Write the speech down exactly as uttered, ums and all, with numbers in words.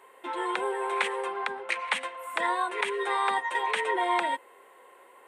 Do some nothing.